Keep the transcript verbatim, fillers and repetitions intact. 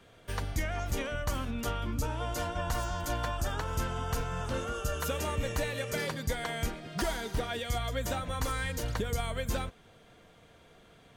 Girl, you're on my mind. So let me tell you, baby girl, girl, cause you're always on my mind. You're always on